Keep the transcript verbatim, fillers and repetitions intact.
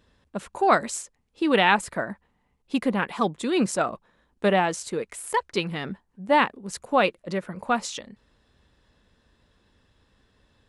Of course, he would ask her. He could not help doing so, but as to accepting him, that was quite a different question.